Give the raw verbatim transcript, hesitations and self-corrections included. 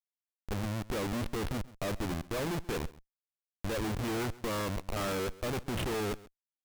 detailed resources about the Israeli city that we hear from our unofficial